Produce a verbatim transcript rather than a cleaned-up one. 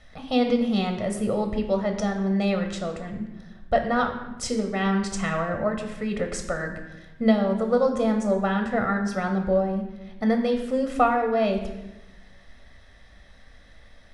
hand in hand as the old people had done when they were children, but not to the Round Tower or to Friedrichsburg. No, the little damsel wound her arms round the boy, and then they flew far away